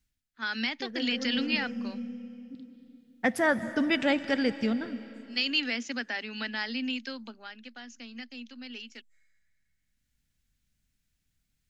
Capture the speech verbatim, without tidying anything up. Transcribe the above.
हाँ, मैं तो ले चलूंगी आपको। अच्छा, तुम भी ड्राइव कर लेती हो ना? नहीं नहीं, वैसे बता रही हूँ, मनाली नहीं तो भगवान के पास कहीं ना कहीं तो मैं ले ही चलूँ।